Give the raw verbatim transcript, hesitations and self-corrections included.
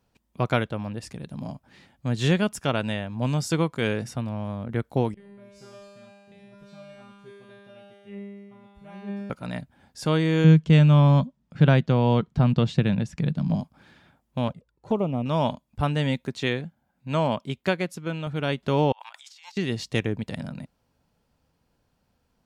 わかると思うんですけれども、まあ、じゅうがつからねものすごくその旅行業が忙しくなって、私もねあの空港で働いてて、あのプライベートとかねそういう系のフライトを担当してるんですけれども、もうコロナのパンデミック中のいっかげつぶんのフライトをいちにちでしてるみたいなね